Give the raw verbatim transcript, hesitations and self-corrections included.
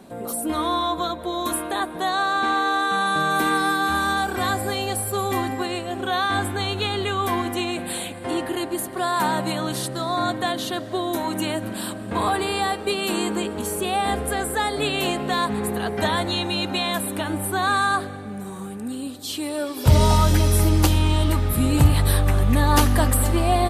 Но снова пустота. Разные судьбы, разные люди, игры без правил, и что дальше будет? Боли, обиды, и сердце залито страданиями без конца. Но ничего не ценнее любви, она как свет.